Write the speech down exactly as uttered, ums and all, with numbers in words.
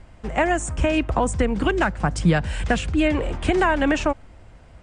Aeroscape aus dem Gründerquartier. Da spielen Kinder eine Mischung